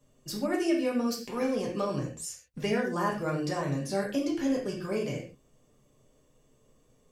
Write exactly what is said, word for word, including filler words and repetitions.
is worthy of your most brilliant moments. Their lab-grown diamonds are independently graded